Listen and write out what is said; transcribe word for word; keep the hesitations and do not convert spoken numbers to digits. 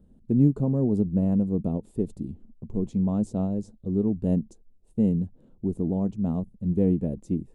The newcomer was a man of about fifty, approaching my size, a little bent, thin, with a large mouth and very bad teeth.